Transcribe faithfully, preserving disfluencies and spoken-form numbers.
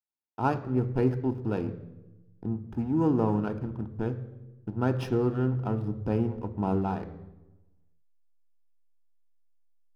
I am your faithful slave, and to you alone I can confess that my children are the bane of my life.